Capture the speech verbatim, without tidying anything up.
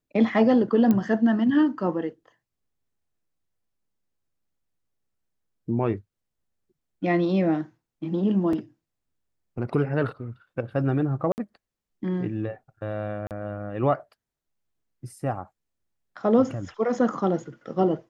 ايه الحاجة اللي كل ما خدنا منها كبرت؟ المية. يعني ايه بقى؟ يعني ايه المية؟ أنا كل حاجة اللي خ- خدنا منها كبرت. مم. ال... آه... الوقت. الساعة. خلاص الكلب. فرصك خلصت غلط.